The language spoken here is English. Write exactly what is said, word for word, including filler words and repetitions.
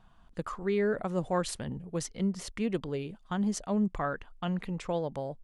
The career of the horseman was indisputably, on his own part, uncontrollable,